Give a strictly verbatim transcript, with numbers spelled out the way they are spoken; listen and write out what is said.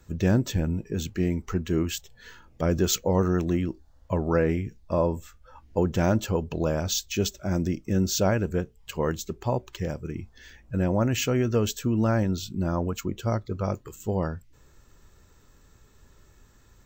dentin is being produced by this orderly array of odontoblasts just on the inside of it towards the pulp cavity. And I want to show you those two lines now, which we talked about before.